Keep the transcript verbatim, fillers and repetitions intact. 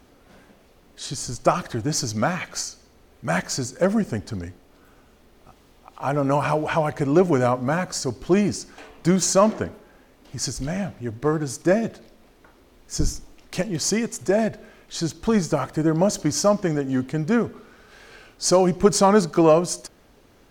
She says, "Doctor, this is Max. Max is everything to me. I don't know how, how I could live without Max, so please do something." He says, "Ma'am, your bird is dead." He says, "Can't you see it's dead?" She says, "Please, doctor, there must be something that you can do." So he puts on his gloves,